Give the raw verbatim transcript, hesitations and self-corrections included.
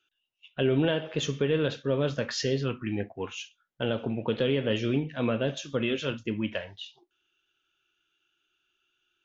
Alumnat que supere les proves d'accés al primer curs, en la convocatòria de juny amb edats superiors als díhuit anys.